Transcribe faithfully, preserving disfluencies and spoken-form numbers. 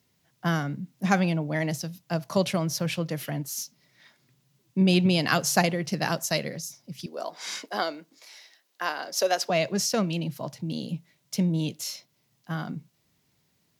um, having an awareness of, of cultural and social difference made me an outsider to the outsiders, if you will. Um, uh, so that's why it was so meaningful to me to meet um,